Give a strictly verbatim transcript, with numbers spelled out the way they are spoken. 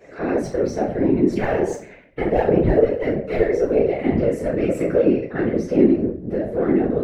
cause for suffering and stress, and that we know that, that there is a way to end it. So basically understanding the Four Noble